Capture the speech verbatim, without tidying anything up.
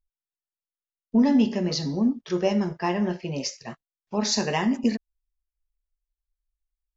Una mica més amunt trobem encara una finestra, força gran i rectangular.